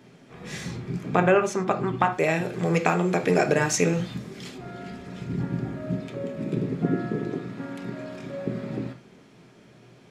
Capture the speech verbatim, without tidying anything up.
Padahal sempat empat ya, mau tanam tapi nggak berhasil.